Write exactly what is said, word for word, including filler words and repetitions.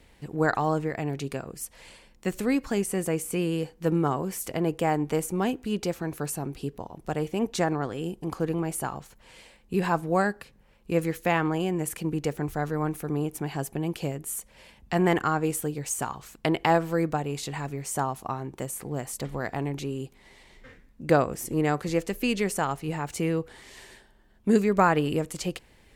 where all of your energy goes. The three places I see the most, and again, this might be different for some people, but I think generally, including myself, you have work, you have your family, and this can be different for everyone. For me, it's my husband and kids, and then obviously yourself. And everybody should have yourself on this list of where energy goes, you know, because you have to feed yourself, you have to move your body, you have to take